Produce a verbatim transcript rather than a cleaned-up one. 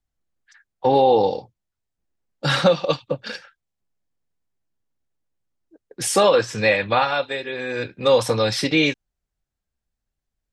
おー。そうですね。マーベルのそのシリーズ